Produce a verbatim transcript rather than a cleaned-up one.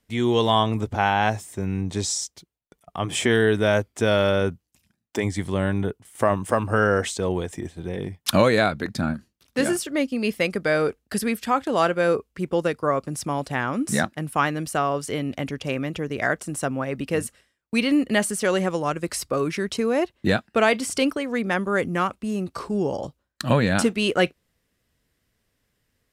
you along the path, and just I'm sure that uh, things you've learned from from her are still with you today. Oh yeah, big time. This yeah. is making me think about, because we've talked a lot about people that grow up in small towns yeah. and find themselves in entertainment or the arts in some way, because we didn't necessarily have a lot of exposure to it. Yeah. But I distinctly remember it not being cool. Oh, yeah. To be like